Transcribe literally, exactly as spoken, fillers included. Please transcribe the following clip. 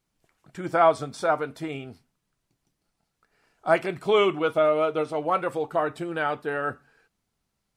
two thousand seventeen. I conclude with a, there's a wonderful cartoon out there